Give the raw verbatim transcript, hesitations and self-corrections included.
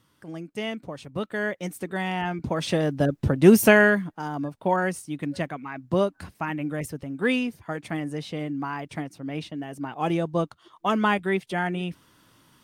LinkedIn, Portia Booker, Instagram, Portia the producer. Um, of course, you can check out my book, Finding Grace Within Grief, Her Transition, My Transformation. That's my audiobook on my grief journey.